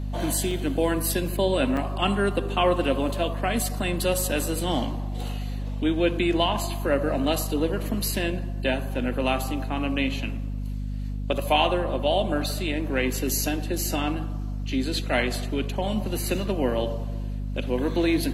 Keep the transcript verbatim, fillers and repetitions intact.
conceived and born sinful and are under the power of the devil until Christ claims us as his own. We would be lost forever unless delivered from sin, death, and everlasting condemnation. But the Father of all mercy and grace has sent his Son, Jesus Christ, who atoned for the sin of the world, that whoever believes in